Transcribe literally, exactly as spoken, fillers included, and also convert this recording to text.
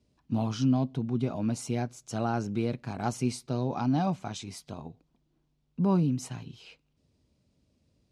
Možno tu bude o mesiac celá zbierka rasistov a neofašistov. Bojím sa ich.